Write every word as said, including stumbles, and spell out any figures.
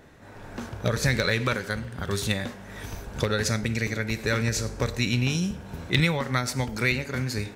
Harusnya agak lebar kan, harusnya. Kalau dari samping kira-kira detailnya seperti ini. Ini warna smoke grey-nya keren sih.